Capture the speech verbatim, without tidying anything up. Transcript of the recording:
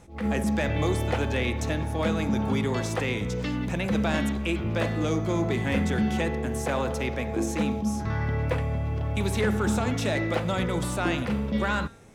I'd spent most of the day tinfoiling the Guidor stage, pinning the band's eight-bit logo behind your kit and sellotaping the seams. He was here for soundcheck, but now no sign. Grant